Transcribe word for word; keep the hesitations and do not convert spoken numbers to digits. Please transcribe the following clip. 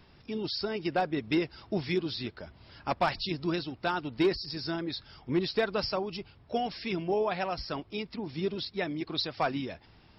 e no sangue da bebê o vírus Zika. A partir do resultado desses exames, o Ministério da Saúde confirmou a relação entre o vírus e a microcefalia.